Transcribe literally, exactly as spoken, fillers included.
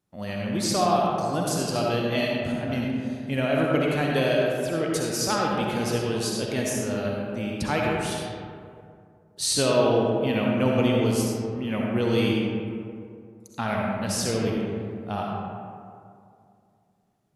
I mean, we saw glimpses of it, and I mean, you know, everybody kind of threw it to the side because it was against the, the Tigers. So, you know, nobody was, you know, really, I don't know, necessarily uh,